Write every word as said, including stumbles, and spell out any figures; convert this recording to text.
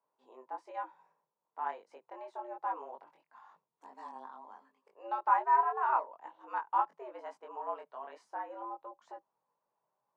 hintaisia. Tai sitten niissä oli jotain muuta vikaa. Tai väärällä alueella. Niin. No tai väärällä alueella. Mä aktiivisesti, mulla oli torissa ilmoitukset.